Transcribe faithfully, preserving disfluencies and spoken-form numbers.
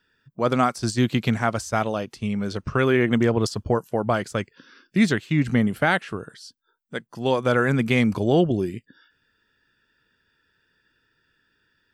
whether or not Suzuki can have a satellite team, is Aprilia going to be able to support four bikes? Like, these are huge manufacturers that glo- that are in the game globally.